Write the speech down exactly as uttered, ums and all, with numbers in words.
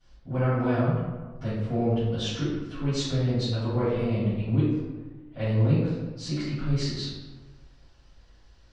When unwound, they formed a strip three spans of a great hand in width, and in length sixty paces.